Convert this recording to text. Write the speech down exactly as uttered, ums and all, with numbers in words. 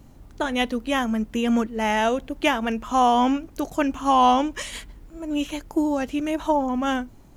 ตอนนี้ทุกอย่างมันเตรียมหมดแล้วทุกอย่างมันพร้อมทุกคนพร้อมมันมีแค่กลัวที่ไม่พร้อมอ่ะ